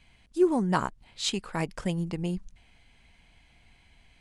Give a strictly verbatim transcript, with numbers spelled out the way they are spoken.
"You will not," she cried, clinging to me.